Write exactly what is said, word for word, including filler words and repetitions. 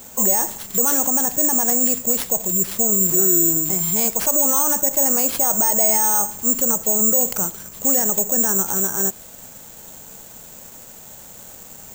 Ndio maana kwamba napenda mara nyingi kuishi kwa kujifunza. Mm. Ehe, kwa sababu unaona pia kile maisha baada ya mtu anapoondoka kule anakokwenda ana, ana, ana